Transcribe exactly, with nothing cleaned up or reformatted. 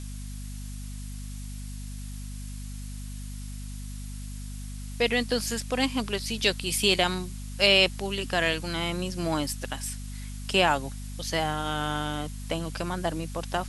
Pero entonces, por ejemplo, si yo quisiera mm, eh, publicar alguna de mis muestras, ¿qué hago? O sea, tengo que mandar mi portafolio.